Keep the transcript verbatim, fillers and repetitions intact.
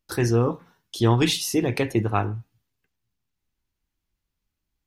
trésors qui enrichissaient la cathédrale.